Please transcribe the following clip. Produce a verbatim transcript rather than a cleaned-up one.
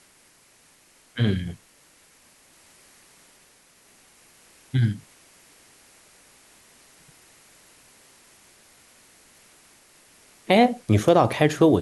嗯嗯哎，你说到开车，我